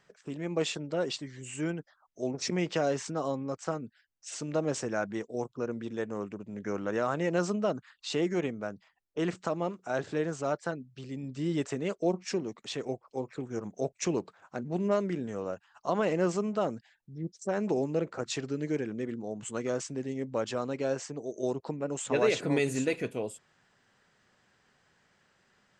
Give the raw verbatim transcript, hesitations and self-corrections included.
filmin başında işte yüzüğün oluşum hikayesini anlatan kısımda mesela bir orkların birilerini öldürdüğünü görürler. Ya hani en azından şey göreyim ben. Elif tamam, elflerin zaten bilindiği yeteneği orkçuluk. Şey ok, orkçuluk diyorum, okçuluk. Hani bundan biliniyorlar. Ama en azından sen de onların kaçırdığını görelim. Ne bileyim, omzuna gelsin, dediğin gibi bacağına gelsin. O orkun ben o Ya da yakın savaşma. menzilde kötü olsun.